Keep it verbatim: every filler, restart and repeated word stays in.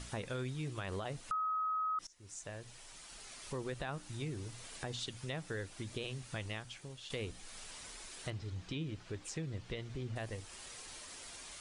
I owe you my life, he said, for without you, I should never have regained my natural shape, and indeed would soon have been beheaded.